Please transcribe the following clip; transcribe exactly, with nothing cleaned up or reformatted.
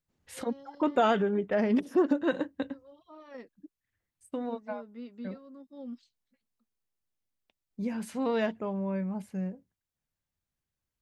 そんなことあるみたいな。すごい。そうなんでじゃあ、美、美すよ。容の方も。いや、そうやと思います。